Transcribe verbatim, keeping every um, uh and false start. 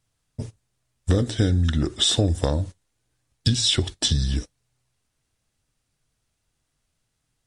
vingt et un mille cent vingt Is-sur-Tille